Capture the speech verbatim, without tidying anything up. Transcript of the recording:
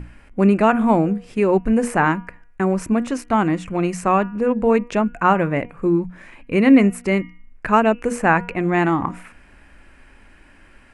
When he got home, he opened the sack and was much astonished when he saw a little boy jump out of it, who, in an instant, caught up the sack and ran off.